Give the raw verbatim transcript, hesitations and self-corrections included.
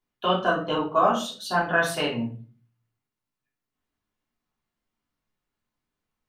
Tot el teu cos se'n ressent.